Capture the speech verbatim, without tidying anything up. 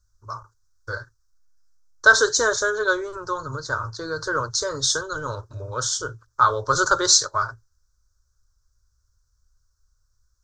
吧？对。但是健身这个运动怎么讲？这个这种健身的那种模式啊，我不是特别喜欢。